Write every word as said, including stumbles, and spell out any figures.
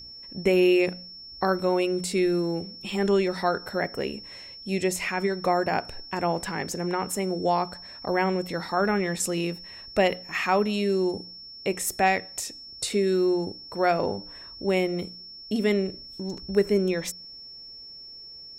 They are going to handle your heart correctly. You just have your guard up at all times. And I'm not saying walk around with your heart on your sleeve, but how do you expect to grow when even within your